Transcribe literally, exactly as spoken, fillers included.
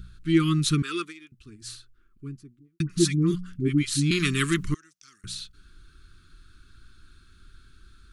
beyond some elevated place, whence a signal may be seen in every part of Paris.